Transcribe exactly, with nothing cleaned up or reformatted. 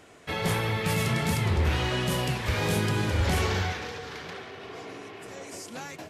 Tastes like